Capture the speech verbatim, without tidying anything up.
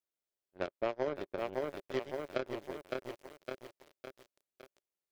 La parole est à Monsieur Éric Adhésion.